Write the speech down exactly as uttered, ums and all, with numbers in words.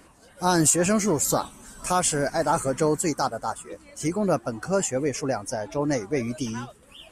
按学生数算，它是爱达荷州最大的大学，提供的本科学位数量在州内位于第一。